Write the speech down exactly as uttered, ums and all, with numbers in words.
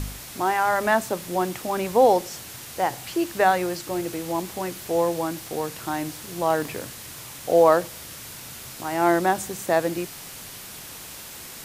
my R M S of one hundred twenty volts, that peak value is going to be one point four one four times larger, or my R M S is seventy